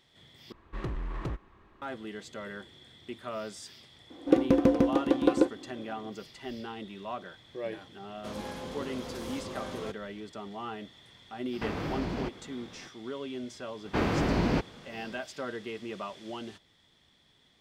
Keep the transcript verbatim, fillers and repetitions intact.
five liter starter because I need a lot of yeast for ten gallons of ten ninety lager. Right. Um, according to the yeast calculator I used online, I needed one point two trillion cells of yeast, and that starter gave me about one